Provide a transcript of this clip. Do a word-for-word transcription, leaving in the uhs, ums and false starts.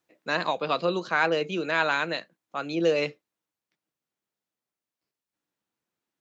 นะออกไปขอโทษลูกค้าเลยที่อยู่หน้าร้านเนี่ยตอนนี้เลย